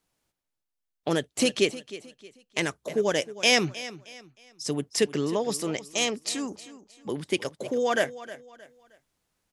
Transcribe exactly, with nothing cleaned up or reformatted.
on a ticket and a quarter M. So we took a loss on the M too, but we take a quarter.